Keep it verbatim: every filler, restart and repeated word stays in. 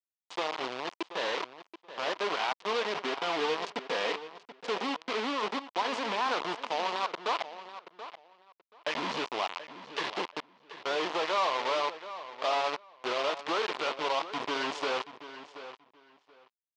Right? The rapper would admit they're willing to pay. So who, who, who, why does it matter who's calling out the stuff? And he's just laughing. Right? He's like, oh, well, uh, you know, that's great if that's what Austin Theory said.